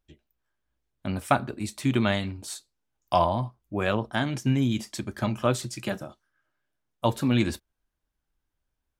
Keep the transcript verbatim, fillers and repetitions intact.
And the fact that these two domains are, will, and need to become closer together, ultimately this